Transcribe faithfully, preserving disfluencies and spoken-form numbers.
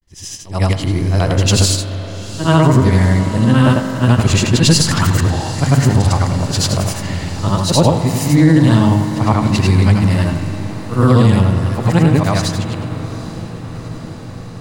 Just not overbearing and not, not just, just comfortable, comfortable talking about this stuff. Um, so if you're now talking to a young man early on, what kind of advice